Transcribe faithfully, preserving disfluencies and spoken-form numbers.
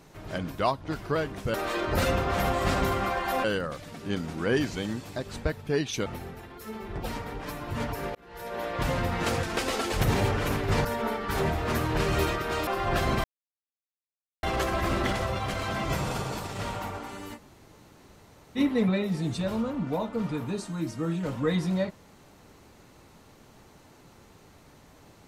and Doctor Craig Thayer in Raising Expectation. Good evening, ladies and gentlemen. Welcome to this week's version of Raising